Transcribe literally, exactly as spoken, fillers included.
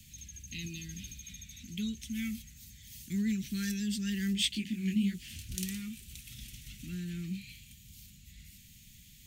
And they're adults now. And we're going to fly those later. I'm just keeping them in here for now. But, um...